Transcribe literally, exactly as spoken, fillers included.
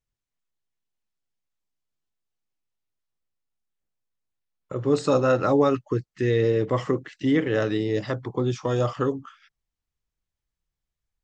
بص، أنا الأول كنت بخرج كتير، يعني أحب كل شوية أخرج.